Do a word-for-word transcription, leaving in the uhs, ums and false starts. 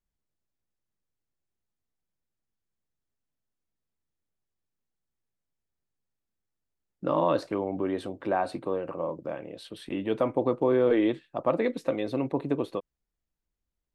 No, es que Bunbury es un clásico del rock, Dani. Eso sí, yo tampoco he podido ir. Aparte que pues también son un poquito costosos.